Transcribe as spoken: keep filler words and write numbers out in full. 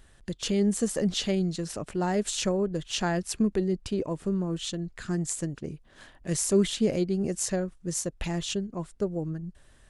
The chances and changes of life show the child's mobility of emotion constantly, associating itself with the passion of the woman.